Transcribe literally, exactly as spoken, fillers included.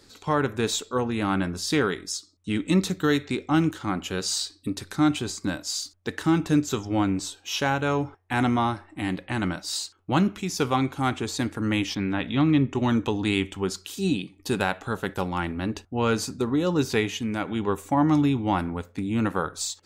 part of this early on in the series. You integrate the unconscious into consciousness, the contents of one's shadow, anima, and animus. One piece of unconscious information that Jung and Dorn believed was key to that perfect alignment was the realization that we were formally one with the universe.